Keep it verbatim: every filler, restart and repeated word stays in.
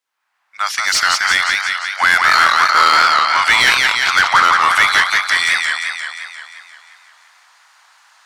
Nothing is happening when I'm uh, moving it, and then when I'm moving it,